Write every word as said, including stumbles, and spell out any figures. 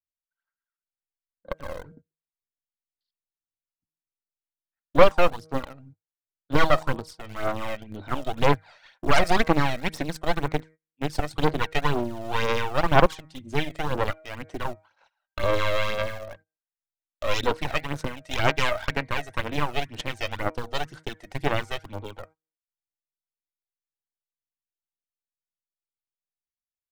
لا خالص، لا لا لا خالص، أنا يعني الحمد لله. وعايز أقول لك أنا نفسي الناس كلها تبقى كده، نفسي الناس كلها تبقى كده و... وأنا ما أعرفش أنت زي كده ولا لأ، يعني أنت لو آه آه لو في حاجة مثلا أنت حاجة حاجة أنت عايزة تعمليها وغيرك مش عايز يعملها، تقدري تخت- تتفقي معاه إزاي في الموضوع ده؟